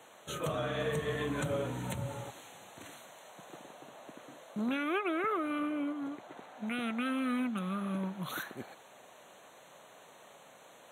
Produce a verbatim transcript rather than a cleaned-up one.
Schweine. No, no, no, no, no.